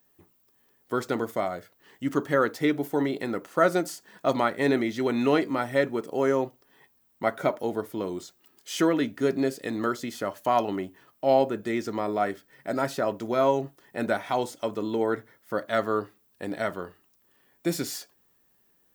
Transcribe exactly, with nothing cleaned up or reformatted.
Verse number five, you prepare a table for me in the presence of my enemies. You anoint my head with oil. My cup overflows. Surely goodness and mercy shall follow me all the days of my life, and I shall dwell in the house of the Lord forever and ever. This is